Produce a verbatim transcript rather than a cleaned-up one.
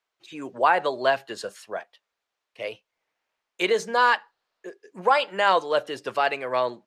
to you why the left is a threat, okay? It is not, right now the left is dividing around